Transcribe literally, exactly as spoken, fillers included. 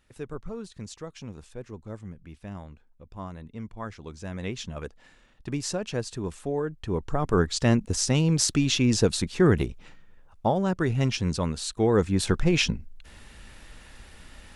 If the proposed construction of the federal government be found, upon an impartial examination of it, to be such as to afford to a proper extent the same species of security, all apprehensions on the score of usurpation